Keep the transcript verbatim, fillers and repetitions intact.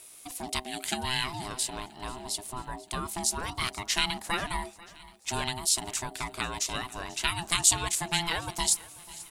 For W Q A L, you also might know him as a former Dolphins linebacker, Channing Crowder, joining us in the True Cow College Library. Channing, thanks so much for being on with us.